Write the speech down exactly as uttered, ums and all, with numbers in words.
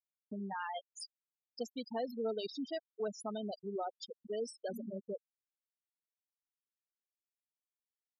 in that just because your relationship with someone that you love changes doesn't make it